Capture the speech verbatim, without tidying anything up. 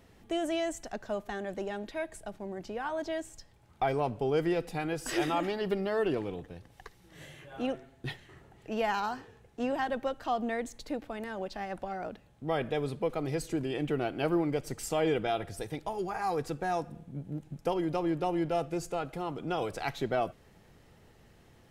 Enthusiast, a co-founder of the Young Turks, a former geologist. I love Bolivia, tennis, and I mean even nerdy a little bit. You, yeah, you had a book called Nerds two point oh, which I have borrowed. Right, there was a book on the history of the internet, and everyone gets excited about it because they think, oh wow, it's about w w w dot this dot com, but no, it's actually about